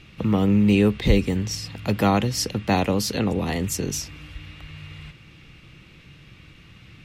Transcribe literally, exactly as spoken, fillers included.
Among neo-pagans, a goddess of battles and alliances.